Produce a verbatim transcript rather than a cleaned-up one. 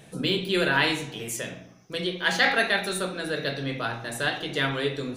make your eyes glisten, म्हणजे अशा प्रकारचं स्वप्न जर का तुम्ही पाहत नसाल की ज्यामुळे तुमचं